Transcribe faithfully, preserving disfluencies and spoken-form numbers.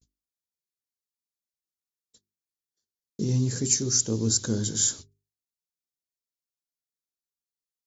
Я не хочу, чтобы скажешь.